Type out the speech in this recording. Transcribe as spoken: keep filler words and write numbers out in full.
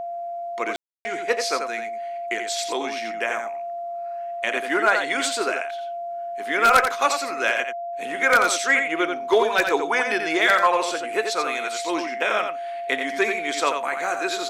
But as soon as you hit something, it slows you down. And if you're not used to that, if you're not accustomed to that, and you get on the street, you've been going like the wind in the air, and all of a sudden you hit something and it slows you down, and you're thinking to yourself, my God, this is